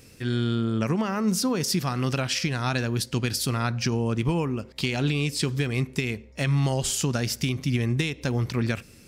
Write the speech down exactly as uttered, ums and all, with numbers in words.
il romanzo e si fanno trascinare da questo personaggio di Paul, che all'inizio ovviamente è mosso da istinti di vendetta contro gli arcani